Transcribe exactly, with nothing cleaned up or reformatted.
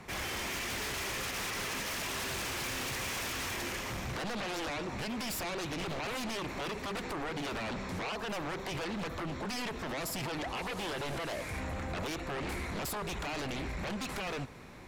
கனமழையால் கிண்டி சாலையில் மழைநீர் பெருக்கெடுத்து ஓடியதால் வாகன ஓட்டிகள் மற்றும் குடியிருப்பு வாசிகள் அவதி அடைந்தனர். அதேபோல் மசூதி காலனி, வண்டிக்காரன்